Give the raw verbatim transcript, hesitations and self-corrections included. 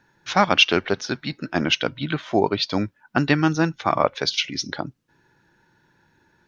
Fahrradstellplätze bieten eine stabile Vorrichtung, an der man sein Fahrrad festschließen kann.